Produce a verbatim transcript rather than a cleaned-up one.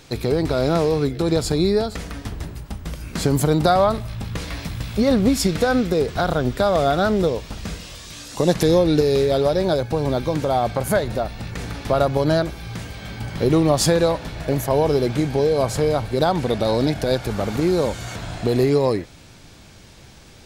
es que había encadenado dos victorias seguidas, se enfrentaban y el visitante arrancaba ganando con este gol de Alvarenga después de una contra perfecta para poner el uno a cero en favor del equipo de Bacedas, gran protagonista de este partido, Belegoy.